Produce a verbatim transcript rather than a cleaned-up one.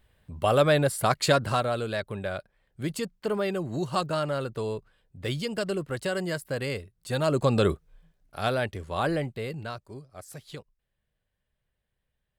బలమైన సాక్ష్యాధారాలు లేకుండా విచిత్రమైన ఊహాగానాలతో దెయ్యం కథలు ప్రచారం చేస్తారే జనాలు కొందరు, అలాంటి వాళ్ళంటే నాకు అసహ్యం.